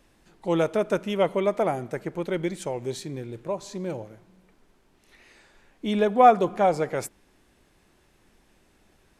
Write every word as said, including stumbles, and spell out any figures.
con la trattativa con l'Atalanta che potrebbe risolversi nelle prossime ore. Il Gualdo Casaca